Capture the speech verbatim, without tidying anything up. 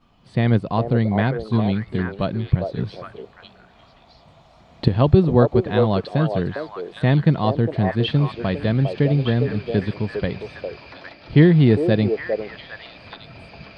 Sam is authoring map zooming through button presses. To help his work with analog sensors, Sam can author transitions by demonstrating them in physical space. Here he is setting